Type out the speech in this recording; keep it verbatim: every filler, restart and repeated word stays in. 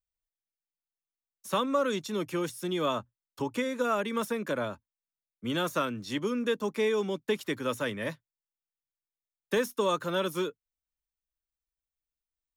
さんまるいちの教室には時計がありませんから、皆さん自分で時計を持ってきてくださいね。テストは必ず